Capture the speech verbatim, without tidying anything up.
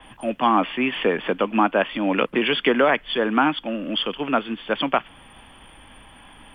compenser ce, cette augmentation-là. C'est juste que là, actuellement, ce qu'on, on se retrouve dans une situation particulière